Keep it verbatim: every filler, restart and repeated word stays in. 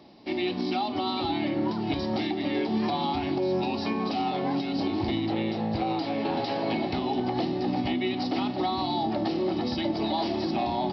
Maybe it's alright, cause maybe it's fine for some time just to be here tight. And no, maybe it's not wrong, sing along the song.